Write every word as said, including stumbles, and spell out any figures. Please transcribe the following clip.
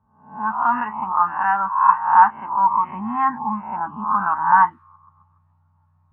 Los hombres encontrados hasta hace poco tenían un fenotipo normal.